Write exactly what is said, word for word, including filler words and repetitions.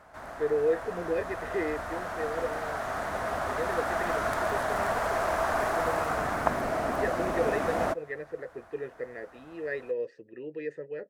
pero es como un lugar que te tienes que dar a los siete kilómetros, es como ya como que por ahí también como que nacen las culturas alternativas y los subgrupos y esas weas.